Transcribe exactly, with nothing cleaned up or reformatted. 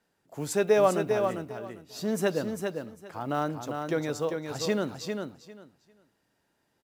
구 세대와는 달리, 달리 신세대는, 신세대는 가나안 접경에서 다시는, 다시는